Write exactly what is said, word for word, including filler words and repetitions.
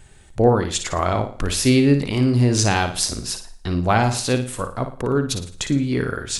Borri's trial proceeded in his absence and lasted for upwards of two years.